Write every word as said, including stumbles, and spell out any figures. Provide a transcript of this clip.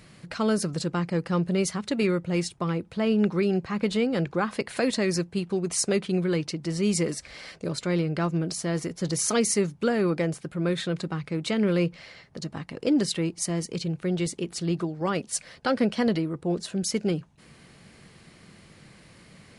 Colours of the tobacco companies have to be replaced by plain green packaging and graphic photos of people with smoking-related diseases. The Australian government says it's a decisive blow against the promotion of tobacco generally. The tobacco industry says it infringes its legal rights. Duncan Kennedy reports from Sydney.